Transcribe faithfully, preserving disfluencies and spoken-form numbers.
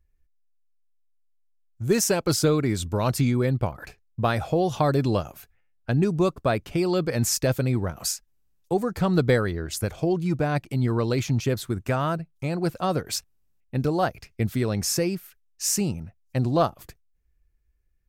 This episode is brought to you in part by Wholehearted Love, a new book by Caleb and Stephanie Rouse. Overcome the barriers that hold you back in your relationships with God and with others, and delight in feeling safe, seen, and loved.